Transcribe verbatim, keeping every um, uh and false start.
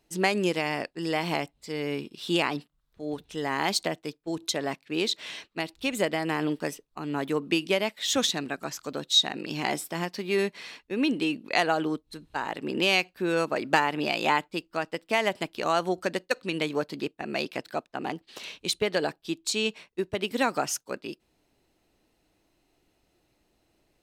Ez mennyire lehet hiánypótlás, tehát egy pótcselekvés, mert képzeld el, nálunk az, a nagyobbik gyerek sosem ragaszkodott semmihez. Tehát, hogy ő, ő mindig elaludt bármi nélkül, vagy bármilyen játékkal, tehát kellett neki alvóka, de tök mindegy volt, hogy éppen melyiket kapta meg. És például a kicsi, ő pedig ragaszkodik.